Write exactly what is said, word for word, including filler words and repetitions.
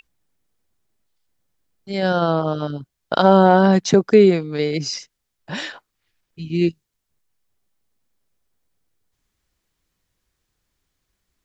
Ya. Aa, çok iyiymiş. İyi.